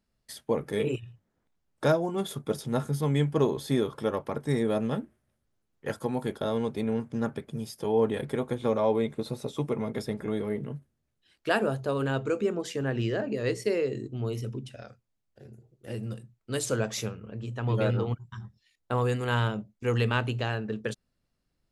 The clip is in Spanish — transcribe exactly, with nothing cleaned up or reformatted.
Es porque Sí. cada uno de sus personajes son bien producidos, claro, aparte de Batman. Es como que cada uno tiene un- una pequeña historia. Creo que es logrado ver incluso hasta Superman que se ha incluido ahí, ¿no? Claro, hasta una propia emocionalidad que a veces, como dice, pucha, eh, eh, no, no es solo acción, ¿no? Aquí estamos viendo Claro. una, estamos viendo una problemática del personaje.